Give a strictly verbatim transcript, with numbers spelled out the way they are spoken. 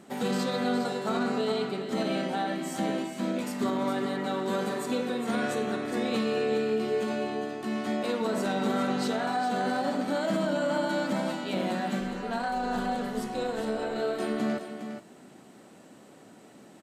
Fishing on the pond bank and playing hide and seek, exploring in the woods and skipping runs in the creek. It was our childhood, yeah, life was good.